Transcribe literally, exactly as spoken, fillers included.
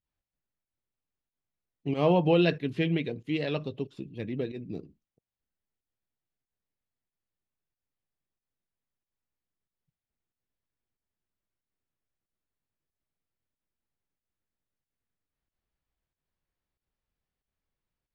ما هو بقول لك الفيلم كان فيه علاقه توكسيك غريبه جدا.